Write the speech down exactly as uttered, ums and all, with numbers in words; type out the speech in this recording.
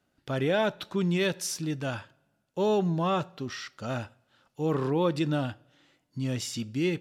Порядку нет следа. О, матушка, о, родина, не о себе